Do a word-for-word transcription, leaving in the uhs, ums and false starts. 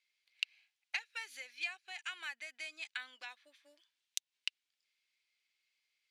Eƒe zevia ƒe amadede nye aŋgba ƒuƒu.